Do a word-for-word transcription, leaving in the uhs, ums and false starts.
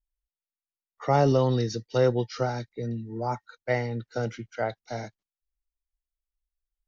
Cry Lonely is a playable track in Rock Band Country Track Pack.